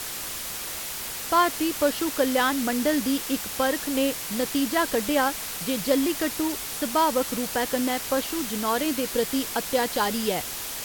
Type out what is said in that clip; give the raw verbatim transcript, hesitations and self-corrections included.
भारती पशु कल्याण मंडल दी इक परख ने नतीजा कड्ढेआ जे जल्लीकट्टू सभावक रूपै कन्नै पशु जनौरें दे प्रति अत्याचारी ऐ।